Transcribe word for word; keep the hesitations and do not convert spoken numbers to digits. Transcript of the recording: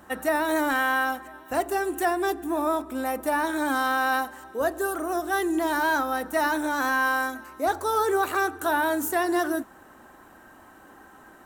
فتمتمت مقلتها والدر غناوتها يقول حقا سنغد